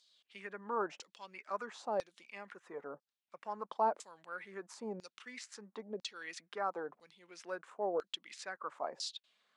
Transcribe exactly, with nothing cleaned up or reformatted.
He had emerged upon the other side of the amphitheater, upon the platform where he had seen the priests and dignitaries gathered when he was led forward to be sacrificed.